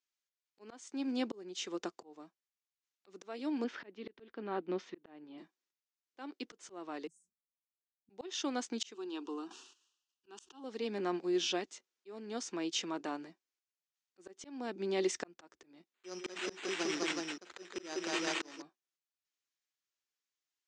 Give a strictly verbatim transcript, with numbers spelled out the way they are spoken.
У нас с ним не было ничего такого. Вдвоем мы сходили только на одно свидание. Там и поцеловались. Больше у нас ничего не было. Настало время нам уезжать, и он нес мои чемоданы. Затем мы обменялись контактами, и он позвонил, как только я была дома.